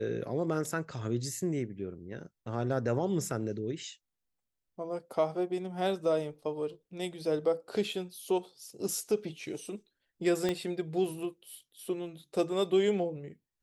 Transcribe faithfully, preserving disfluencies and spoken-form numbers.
Ee, ama ben sen kahvecisin diye biliyorum ya. Hala devam mı sende de o iş? Valla kahve benim her daim favorim. Ne güzel bak, kışın so ısıtıp içiyorsun. Yazın şimdi buzlu sunun tadına doyum olmuyor.